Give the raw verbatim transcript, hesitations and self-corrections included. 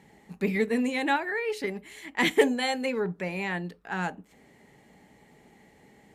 bigger than the inauguration. And then they were banned. Uh,